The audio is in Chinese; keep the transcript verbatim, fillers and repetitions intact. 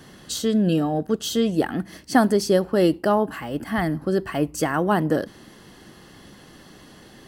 吃牛不吃羊，像这些会高排碳或是排甲烷的